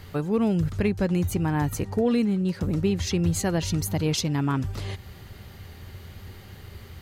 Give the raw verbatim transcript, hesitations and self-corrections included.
Vurung, pripadnicima nacije Kulin, njihovim bivšim i sadašnjim starješinama.